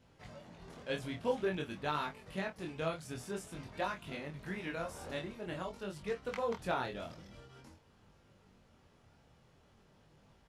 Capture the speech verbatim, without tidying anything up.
As we pulled into the dock, Captain Doug's assistant dockhand greeted us and even helped us get the boat tied up.